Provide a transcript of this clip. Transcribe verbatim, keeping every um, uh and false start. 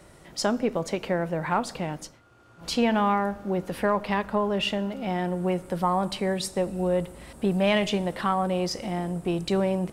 Some people take care of their house cats. T N R with the Feral Cat Coalition and with the volunteers that would be managing the colonies and be doing